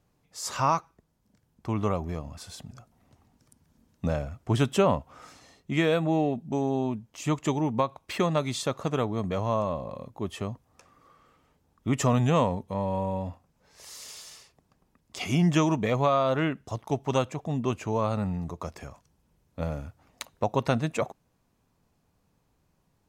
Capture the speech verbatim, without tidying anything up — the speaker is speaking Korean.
싹 돌더라고요. 했었습니다. 네, 보셨죠? 이게 뭐, 뭐, 지역적으로 막 피어나기 시작하더라고요. 매화꽃이요. 그리고 저는요, 어, 개인적으로 매화를 벚꽃보다 조금 더 좋아하는 것 같아요. 네, 벚꽃한테 조금